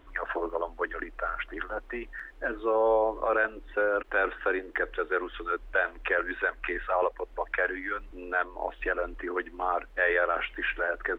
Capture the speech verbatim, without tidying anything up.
a forgalombonyolítást illeti. Ez a, a rendszer terv szerint kétezer-huszonötben kell üzemkész állapotba kerüljön, nem azt jelenti, hogy már eljárást is lehet kezdeni